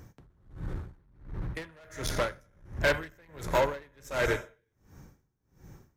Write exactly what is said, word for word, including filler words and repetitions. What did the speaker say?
In retrospect, everything was already decided.